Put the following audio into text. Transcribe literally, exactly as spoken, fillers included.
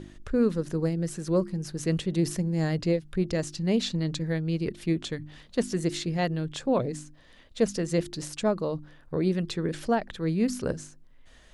approve of the way Missus Wilkins was introducing the idea of predestination into her immediate future, just as if she had no choice, just as if to struggle or even to reflect were useless.